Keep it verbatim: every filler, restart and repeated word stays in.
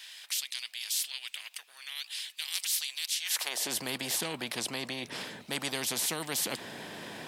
actually going to be a slow adopter or not. Now, obviously, niche use cases maybe so, because maybe maybe there's a service of